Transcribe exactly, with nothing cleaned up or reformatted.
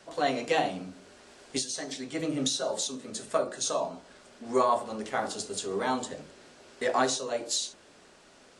playing a game is essentially giving himself something to focus on rather than the characters that are around him. It isolates